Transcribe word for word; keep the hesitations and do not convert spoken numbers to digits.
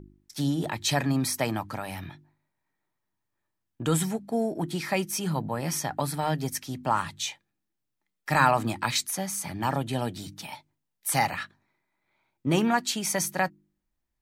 ctí a černým stejnokrojem. Do zvuků utichajícího boje se ozval dětský pláč. Královně Ašce se narodilo dítě, dcera. Nejmladší sestra